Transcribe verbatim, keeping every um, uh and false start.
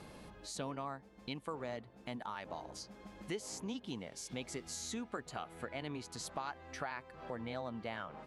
sonar, infrared, and eyeballs. This sneakiness makes it super tough for enemies to spot, track, or nail them down.